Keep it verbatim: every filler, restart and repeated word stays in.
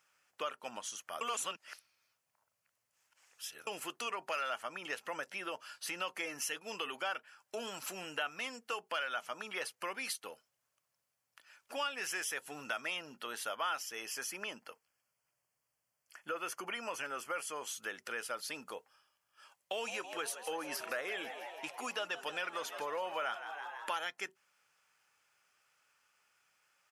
actuar como sus padres. Un futuro para la familia es prometido, sino que en segundo lugar, un fundamento para la familia es provisto. ¿Cuál es ese fundamento, esa base, ese cimiento? Lo descubrimos en los versos del tres al cinco. Oye pues, oh Israel, y cuida de ponerlos por obra, para que